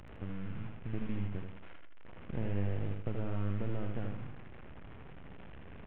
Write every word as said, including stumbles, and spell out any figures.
dell'Inter. È stata una bella, cioè,